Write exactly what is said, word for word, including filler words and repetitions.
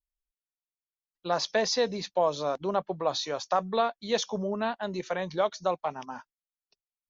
L'espècie disposa d'una població estable i és comuna en diferents llocs del Panamà.